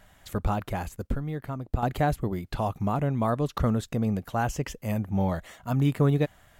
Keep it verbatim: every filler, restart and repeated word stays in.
For Podcast, the premier comic podcast where we talk modern Marvels, chrono skimming the classics, and more. I'm Nico, and you guys...